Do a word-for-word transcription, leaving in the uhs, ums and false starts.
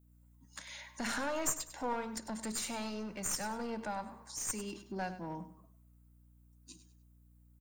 The highest point of the chain is only above sea level.